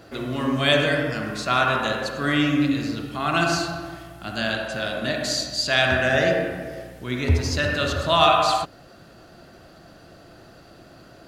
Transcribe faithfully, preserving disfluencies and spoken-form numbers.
The warm weather, I'm excited that spring is upon us, uh, that uh, next Saturday we get to set those clocks